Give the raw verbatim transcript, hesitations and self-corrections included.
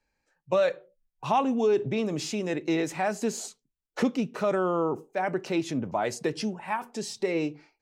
But Hollywood, being the machine that it is, has this cookie cutter fabrication device that you have to stay